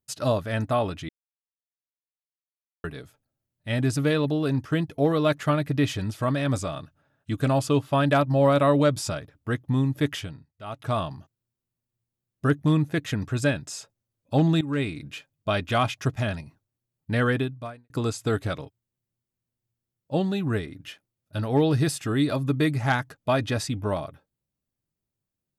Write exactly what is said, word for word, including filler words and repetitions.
of anthology and is available in print or electronic editions from Amazon. You can also find out more at our website, brick moon fiction dot com. Brick Moon Fiction presents Only Rage by Josh Trapani, narrated by Nicholas Thurkettle. Only Rage, an oral history of The Big Hack by Jesse Broad.